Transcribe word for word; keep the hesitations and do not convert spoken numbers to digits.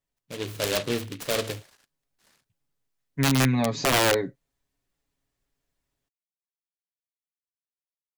Me gustaría preguntarte. Mm, o sea,